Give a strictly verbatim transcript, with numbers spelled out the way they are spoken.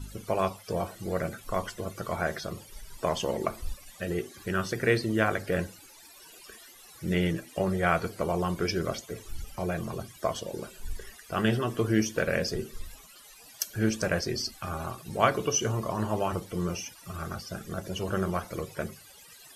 palattua vuoden kaksituhattakahdeksan tasolle. Eli finanssikriisin jälkeen niin on jääty tavallaan pysyvästi alemmalle tasolle. Tämä on niin sanottu hystereesi, hysteresis ää, vaikutus, johon on havahduttu myös ää, näissä, näiden suhdannevaihteluiden